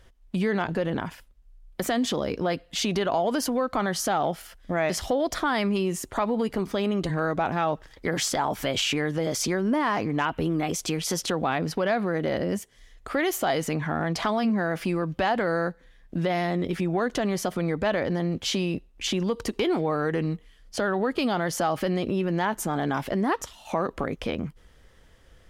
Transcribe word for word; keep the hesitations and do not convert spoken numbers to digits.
you're not good enough. Essentially, like she did all this work on herself. Right. This whole time he's probably complaining to her about how you're selfish, you're this, you're that, you're not being nice to your sister wives, whatever it is, criticizing her and telling her if you were better, then if you worked on yourself when you're better. And then she she looked inward and started working on herself, and then even that's not enough. And that's heartbreaking.